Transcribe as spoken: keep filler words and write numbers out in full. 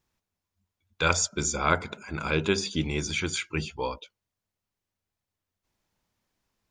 Das besagt ein altes chinesisches Sprichwort.